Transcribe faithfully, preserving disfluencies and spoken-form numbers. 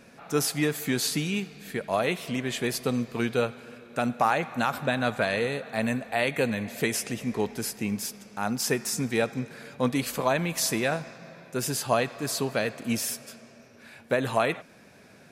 dass wir für Sie, für euch, liebe Schwestern und Brüder, dann bald nach meiner Weihe einen eigenen festlichen Gottesdienst ansetzen werden. Und ich freue mich sehr, dass es heute soweit ist, weil heute